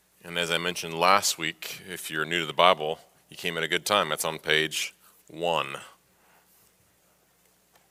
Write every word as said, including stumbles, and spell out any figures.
And as I mentioned last week, if you're new to the Bible, you came at a good time. That's on page one.